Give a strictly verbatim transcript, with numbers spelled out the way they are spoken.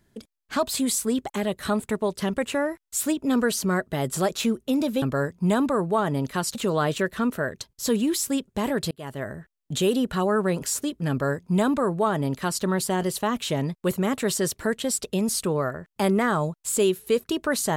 helps you sleep at a comfortable temperature. Sleep Number Smart Beds let you individually number one and customize your comfort, so you sleep better together. J D Power ranks Sleep Number number one in customer satisfaction with mattresses purchased in-store. And now, save fifty percent